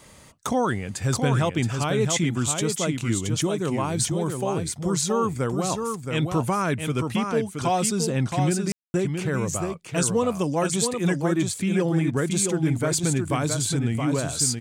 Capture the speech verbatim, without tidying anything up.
Corient has Corient been helping has high been achievers helping just high like you enjoy like their you lives enjoy more their fully, lives preserve their wealth, preserve their and wealth, provide and for the provide people, for the causes, people, and communities they care about. They care As one of the largest integrated fee-only registered investment advisors in the U S